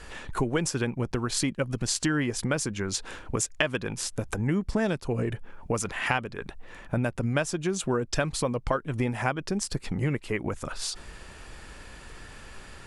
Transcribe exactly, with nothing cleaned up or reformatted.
coincident with the receipt of the mysterious messages, was evidence that the new planetoid was inhabited, and that the messages were attempts on the part of the inhabitants to communicate with us.